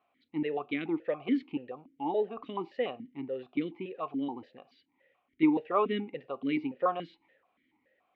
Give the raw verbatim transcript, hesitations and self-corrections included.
and they will gather from his kingdom all who cause sin and those guilty of lawlessness. They will throw them into the blazing furnace,